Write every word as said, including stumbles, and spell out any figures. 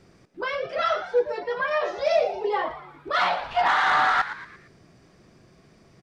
Майнкрафт, сука, это моя жизнь, блядь! Майнкрафт!